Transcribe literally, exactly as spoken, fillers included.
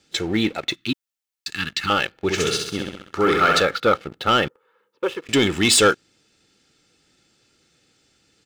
to read up to eight at a time, which was, you know, pretty high-tech stuff for the time, especially if you're doing research.